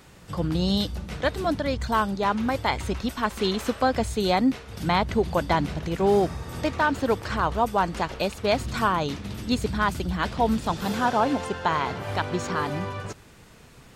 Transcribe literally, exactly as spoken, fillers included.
คมนี้รัฐมนตรีคลังย้ำไม่แตะสิทธิภาษีซุปเปอร์เกษียณแม้ถูกกดดันปฏิรูปติดตามสรุปข่าวรอบวันจาก เอส บี เอส ไทยยี่สิบห้าสิงหาคมสองพันห้าร้อยหกสิบแปดกับดิฉัน